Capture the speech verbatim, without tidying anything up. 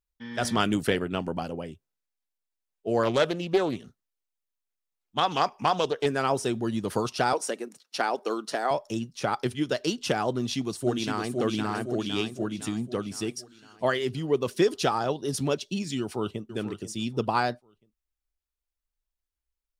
That's my new favorite number, by the way. Or eleven billion. My, my, my mother, and then I'll say, were you the first child, second child, third child, eighth child? If you're the eighth child, then she was forty-nine, thirty-nine, forty-eight, forty-two, thirty-six. All right, if you were the fifth child, it's much easier for him, them to conceive. The bi